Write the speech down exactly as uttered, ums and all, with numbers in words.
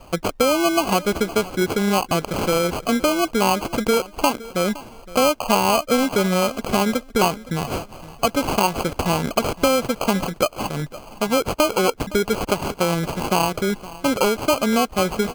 All the habit of refusing your adversaries and being obliged to do it promptly, or a car or a dinner a kind of bluntness, a decisive tone, a spirit of contradiction, of which there ought to be discussable in society, and also in their places